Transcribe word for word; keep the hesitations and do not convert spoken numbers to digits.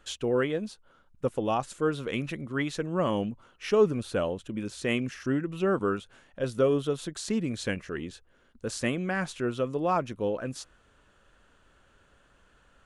Historians, the philosophers of ancient Greece and Rome, show themselves to be the same shrewd observers as those of succeeding centuries, the same masters of the logical and